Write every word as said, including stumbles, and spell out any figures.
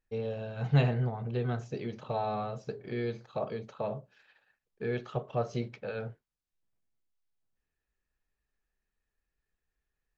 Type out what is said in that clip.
Et euh, non, les mains, c'est ultra, c'est ultra, ultra, ultra pratique. euh.